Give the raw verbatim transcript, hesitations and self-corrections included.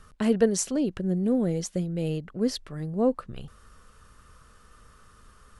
I had been asleep, and the noise they made whispering woke me.